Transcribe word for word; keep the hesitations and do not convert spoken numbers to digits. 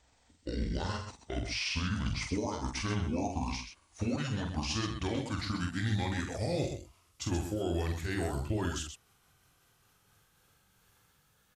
A lack of savings. Four out of ten workers, forty-one percent don't contribute any money at all to a four oh one k or employees